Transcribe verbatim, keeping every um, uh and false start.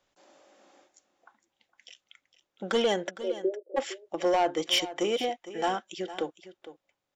глент глент влада четыре на ютуб.